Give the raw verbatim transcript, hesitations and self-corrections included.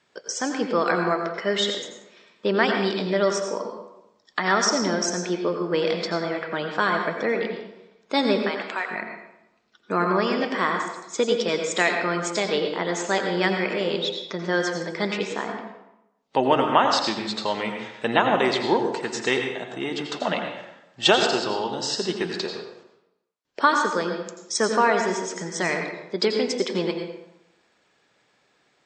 Some people are more precocious. They might meet in middle school. I also know some people who wait until they are twenty-five or thirty. Then they find a partner. Normally in the past, city kids start going steady at a slightly younger age than those from the countryside. But one of my students told me that nowadays rural kids date at the age of twenty, just as old as city kids do. Possibly. So far as this is concerned, the difference between the